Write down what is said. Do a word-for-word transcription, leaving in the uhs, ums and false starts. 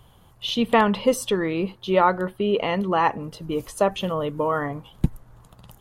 She found history, geography and Latin to be exceptionally boring.